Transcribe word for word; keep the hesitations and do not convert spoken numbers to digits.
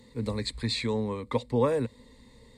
dans l'expression corporelle.